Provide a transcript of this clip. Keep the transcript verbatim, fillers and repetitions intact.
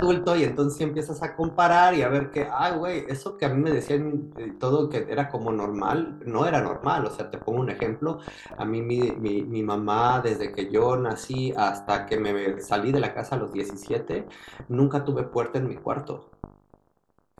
adulto y entonces empiezas a comparar y a ver que, ah, güey, eso que a mí me decían eh, todo que era como normal, no era normal. O sea, te pongo un ejemplo, a mí mi, mi, mi mamá, desde que yo nací hasta que me salí de la casa a los diecisiete, nunca tuve puerta en mi cuarto.